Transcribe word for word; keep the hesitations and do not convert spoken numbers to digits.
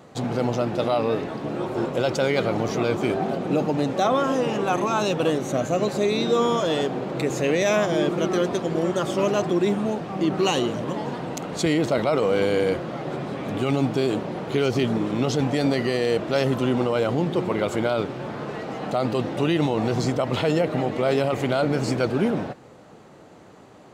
Empecemos a enterrar el hacha de guerra, como suele decir. Lo comentabas en la rueda de prensa, se ha conseguido eh, que se vea eh, prácticamente como una sola turismo y playa, ¿no? Sí, está claro. Eh, yo no te, quiero decir, no se entiende que playas y turismo no vayan juntos, porque al final tanto turismo necesita playas como playas al final necesita turismo.